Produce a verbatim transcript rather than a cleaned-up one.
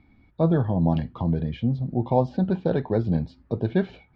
Other harmonic combinations will cause sympathetic resonance of the fifth,